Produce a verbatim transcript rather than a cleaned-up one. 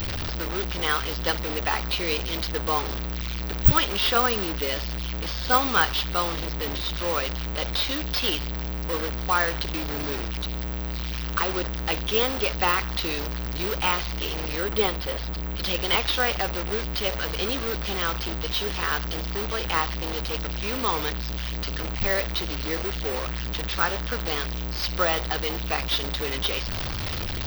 So the root canal is dumping the bacteria into the bone. The point in showing you this is so much bone has been destroyed that two teeth were required to be removed. I would again get back to you asking your dentist to take an x-ray of the root tip of any root canal teeth that you have and simply asking to take a few moments to compare it to the year before to try to prevent spread of infection to an adjacent.